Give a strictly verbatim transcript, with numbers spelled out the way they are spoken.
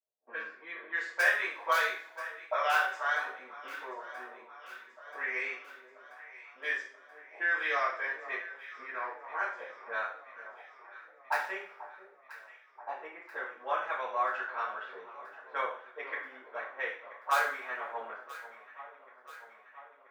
Because you, you're spending quite a lot of time with these people to create this purely authentic, you know, content. Yeah. I think I think it's to, one, have a larger conversation. So it could be like, hey, how do we handle homelessness?